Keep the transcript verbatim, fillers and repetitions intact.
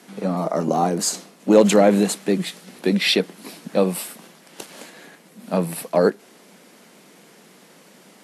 you know, our lives. We'll drive this big, big ship of of art.